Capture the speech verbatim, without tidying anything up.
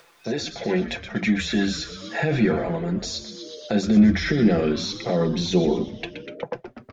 This point produces heavier elements as the neutrinos are absorbed.